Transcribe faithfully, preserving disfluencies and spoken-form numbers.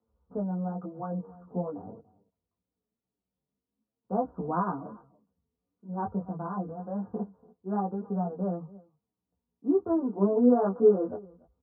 than like one school night. That's wild. You have to survive, brother. You gotta do what you gotta do. You think when we have kids,